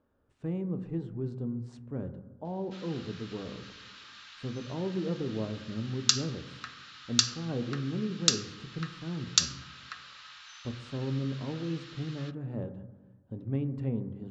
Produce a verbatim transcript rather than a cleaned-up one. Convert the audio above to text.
Fame of his wisdom spread all over the world, so that all the other wise men were jealous, and tried in many ways to confound him. But Solomon always came out ahead, and maintained his